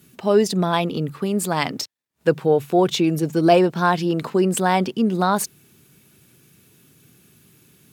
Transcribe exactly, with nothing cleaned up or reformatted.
proposed mine in Queensland. The poor fortunes of the Labor Party in Queensland in last